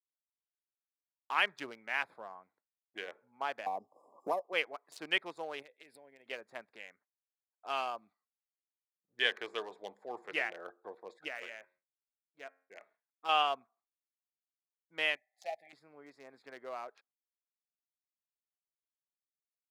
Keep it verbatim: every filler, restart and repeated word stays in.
I'm doing math wrong. Yeah. My bad. What? Wait, what? So Nichols only is only going to get a tenth game. Um. Yeah, because there was one forfeit yeah. in there. Northwestern. Yeah, State. yeah. Yep. Yeah. Um. Man, Southeastern Louisiana is going to go out.